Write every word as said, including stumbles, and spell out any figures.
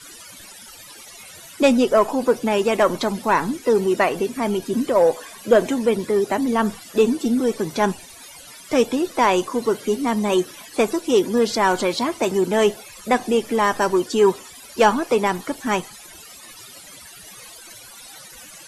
Nền nhiệt ở khu vực này dao động trong khoảng từ mười bảy đến hai mươi chín độ, độ ẩm trung bình từ tám mươi lăm đến chín mươi phần trăm. Thời tiết tại khu vực phía Nam này sẽ xuất hiện mưa rào rải rác tại nhiều nơi, đặc biệt là vào buổi chiều, gió Tây Nam cấp hai.